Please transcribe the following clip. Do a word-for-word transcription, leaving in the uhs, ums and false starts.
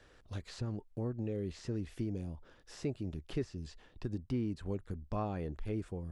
like some ordinary silly female, sinking to kisses, to the deeds one could buy and pay for.